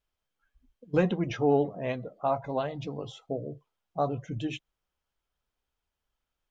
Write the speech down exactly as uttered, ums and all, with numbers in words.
Ledwidge Hall and Archelangelis Hall are the traditional